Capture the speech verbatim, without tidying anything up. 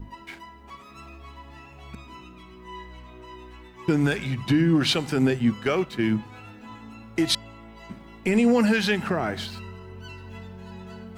Something that you do or something that you go to. It's anyone who's in Christ